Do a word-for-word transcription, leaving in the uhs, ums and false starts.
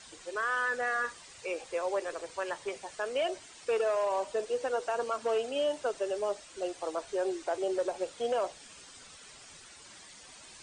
de semana, este, o bueno, lo que fue en las fiestas también, pero se empieza a notar más movimiento, tenemos la información también de los vecinos